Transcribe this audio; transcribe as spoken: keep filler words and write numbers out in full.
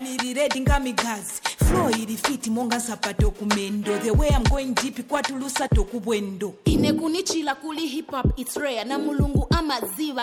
Niri ready ngamigazi flow iri fiti monga sapato kumendo the way I'm going deep kwatulusa tokubwendo ine kunichila kuli hip hop it's rare na mulungu amaziva